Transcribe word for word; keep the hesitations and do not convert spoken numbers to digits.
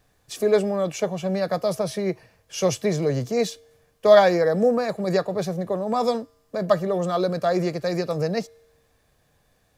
τις φίλες μου να τους έχω σε μια κατάσταση σωστής λογικής. Τώρα ηρεμούμε, έχουμε διακοπές εθνικών ομάδων. Δεν υπάρχει λόγος να λέμε τα ίδια και τα ίδια όταν δεν έχει.